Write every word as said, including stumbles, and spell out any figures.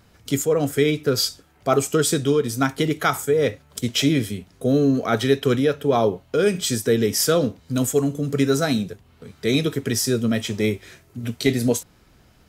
que foram feitas para os torcedores naquele café que tive com a diretoria atual antes da eleição não foram cumpridas ainda. Eu entendo que precisa do match day, do que eles mostraram